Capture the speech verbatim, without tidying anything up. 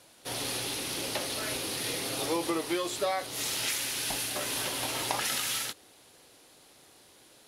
A little bit of veal stock.